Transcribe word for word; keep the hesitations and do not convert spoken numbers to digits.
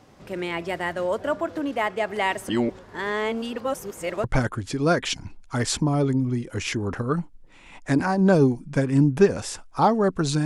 Que me haya dado otra oportunidad de hablar su Packard's election, I smilingly assured her, and I know that in this I represent